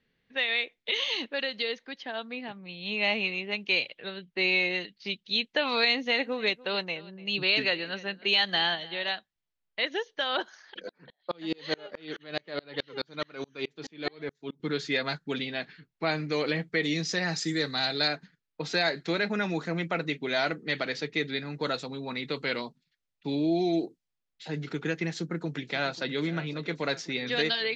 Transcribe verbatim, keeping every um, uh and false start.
Se ve, pero yo he escuchado a mis amigas y dicen que los de chiquitos pueden ser juguetones, ni verga, yo no sentía nada, yo era, eso es todo. Oye, pero ey, ven acá, ven acá, te voy a hacer una pregunta, y esto sí lo hago de full curiosidad masculina. Cuando la experiencia es así de mala, o sea, tú eres una mujer muy particular, me parece que tú tienes un corazón muy bonito, pero tú, o sea, yo creo que la tienes súper complicada. O sea, yo me imagino que por Yo accidente no